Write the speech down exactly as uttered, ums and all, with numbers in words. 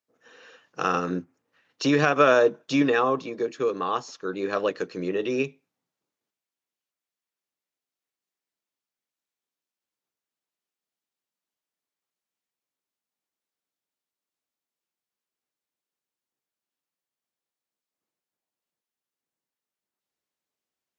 Um, do you have a, do you now, do you go to a mosque or do you have like a community?